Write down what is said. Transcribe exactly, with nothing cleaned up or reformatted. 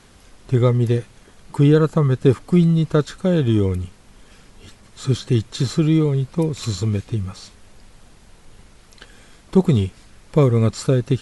手紙で悔い改めて福音に立ち返るように、そして一致するようにと進めています。特にパウロが伝えてき